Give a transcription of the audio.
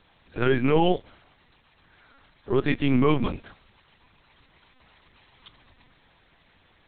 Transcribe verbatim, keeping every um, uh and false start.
there is no rotating movement.